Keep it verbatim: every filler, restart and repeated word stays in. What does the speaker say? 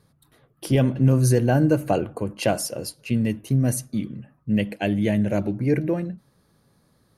Kiam Novzelanda falko ĉasas, ĝi ne timas iun, nek aliajn rabobirdojn.